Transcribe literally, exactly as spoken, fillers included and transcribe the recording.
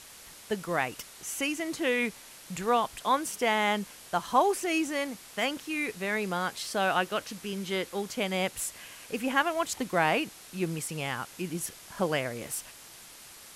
The Great. Season two dropped on Stan. The whole season. Thank you very much. So I got to binge it, all ten eps. If you haven't watched The Great, you're missing out. It is hilarious.